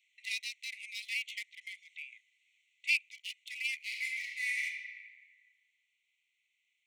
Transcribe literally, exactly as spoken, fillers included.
ज्यादातर हिमालयी क्षेत्र में होती है। ठीक, तो अब चलिए